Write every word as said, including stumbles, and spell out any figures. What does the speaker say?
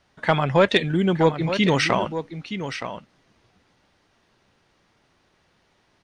Kann man heute in Lüneburg, im, Kino in Lüneburg im Kino schauen.